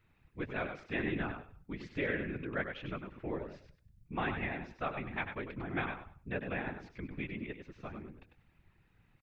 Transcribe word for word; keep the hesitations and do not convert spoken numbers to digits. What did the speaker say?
Without standing up, we stared in the direction of the forest, my hand stopping halfway to my mouth, Ned Land's completing its assignment.